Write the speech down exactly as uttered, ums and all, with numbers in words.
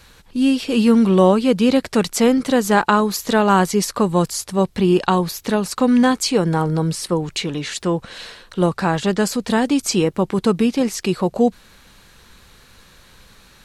Yi Jung Lo je direktor Centra za australazijsko vodstvo pri Australskom nacionalnom sveučilištu. Lo kaže da su tradicije poput obiteljskih okup